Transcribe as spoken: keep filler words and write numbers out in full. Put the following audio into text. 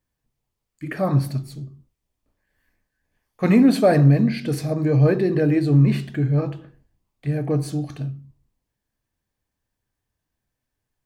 Wie kam es dazu? Cornelius war ein Mensch, das haben wir heute in der Lesung nicht gehört, der Gott suchte.